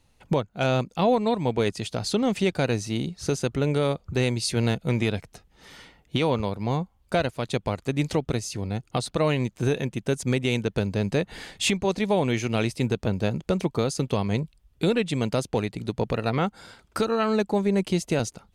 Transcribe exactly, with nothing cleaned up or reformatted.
Bun, uh, au o normă băieții ăștia. Sună în fiecare zi să se plângă de emisiune în direct. E o normă care face parte dintr-o presiune asupra unei entități media independente și împotriva unui jurnalist independent, pentru că sunt oameni înregimentați politic, după părerea mea, cărora nu le convine chestia asta.